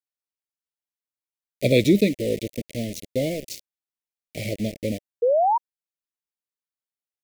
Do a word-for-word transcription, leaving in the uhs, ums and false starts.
And I do think there are different kinds of gods. I have not been